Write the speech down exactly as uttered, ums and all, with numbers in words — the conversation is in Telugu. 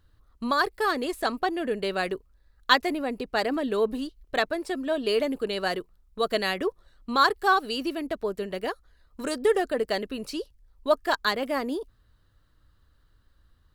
మార్కా అనే సంపన్నుడుండేవాడు. అతనివంటి పరమ లోభి ప్రపంచంలో లేడనుకునేవారు. ఒకనాడు మార్కా వీధివెంట పోతుండగా వృద్ధుడొకడు కనిపించి ఒక్క అరగానీ